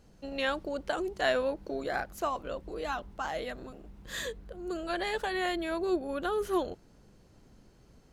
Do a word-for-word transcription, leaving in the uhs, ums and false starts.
เนี้ยกูตั้งใจว่ากูอยากสอบแล้วกูอยากไปอะมึงแต่มึงก็ได้คะแนนเยอะกว่ากูตั้งสอง